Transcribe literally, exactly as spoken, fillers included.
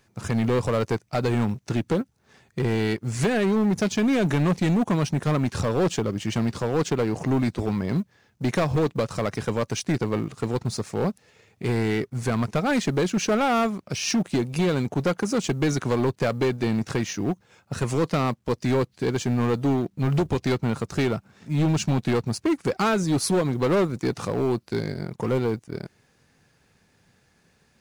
לכן היא לא יכולה לתת עד היום טריפל, והיו מצד שני הגנות ינוקה, מה שנקרא למתחרות שלה, בשביל שהמתחרות שלה יוכלו להתרומם, בעיקר הוט בהתחלה כחברת תשתית, אבל חברות נוספות, והמטרה היא שבאיזשהו שלב השוק יגיע לנקודה כזאת שבזק כבר לא תאבד נתחי שוק, החברות הפרטיות, אלה שנולדו נולדו פרטיות מלכתחילה, יהיו משמעותיות מספיק, ואז יוסרו המגבלות ותהיה תחרות כוללת.